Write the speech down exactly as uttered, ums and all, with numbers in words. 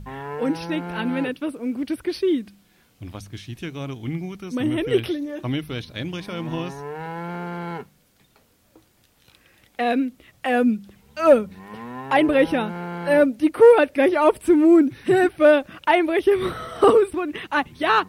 und schlägt an, wenn etwas Ungutes geschieht. Und was geschieht hier gerade Ungutes? Mein Handy klingelt. Haben wir vielleicht Einbrecher im Haus? Ähm, ähm, äh, Einbrecher. Ähm, die Kuh hat gleich aufzumuhen. Hilfe! Einbrecher im Haus. Von, ah, ja,